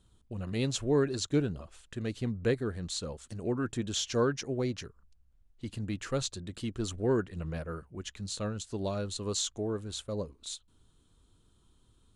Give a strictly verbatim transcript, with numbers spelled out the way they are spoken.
When a man's word is good enough to make him beggar himself in order to discharge a wager, he can be trusted to keep his word in a matter which concerns the lives of a score of his fellows.